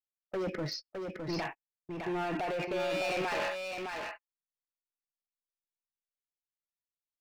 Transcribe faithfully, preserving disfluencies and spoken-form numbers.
Oye, pues, oye, pues, mira, mira, no me parece mal, mal.